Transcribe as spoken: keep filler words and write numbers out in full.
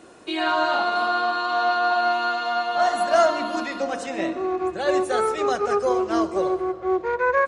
Aj zdrav mi budi domaćine, zdravica svima tako naokolo.